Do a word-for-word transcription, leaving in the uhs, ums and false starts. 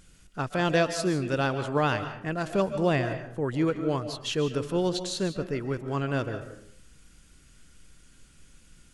I found out soon that I was right, and I felt glad, for you at once showed the fullest sympathy with one another.